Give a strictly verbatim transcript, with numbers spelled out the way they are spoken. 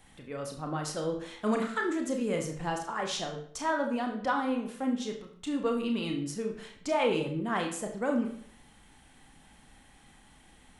of yours upon my soul, and when hundreds of years have passed, I shall tell of the undying friendship of two bohemians who, day and night, set their own